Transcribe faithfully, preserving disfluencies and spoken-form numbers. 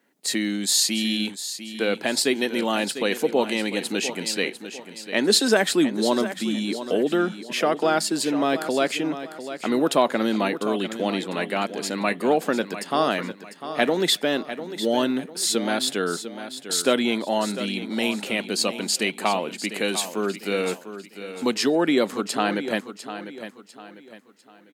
to see the Penn State Nittany Lions play a football game against Michigan State. And this is actually one of the older shot glasses in my collection. I mean, we're talking, I'm in my early twenties when I got this, and my girlfriend at the time had only spent one semester studying on the main campus up in State College, because for the majority of her time at Penn